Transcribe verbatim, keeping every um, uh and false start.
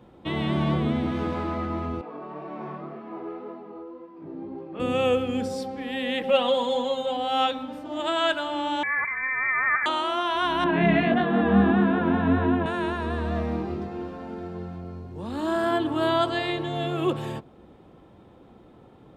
Most people long for an island, one where they knew